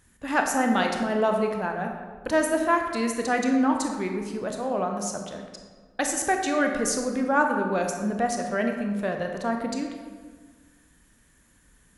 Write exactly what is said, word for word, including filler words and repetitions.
Perhaps I might, my lovely Clara, but as the fact is that I do not agree with you at all on the subject, I suspect your epistle would be rather the worse than the better for anything further that I could do.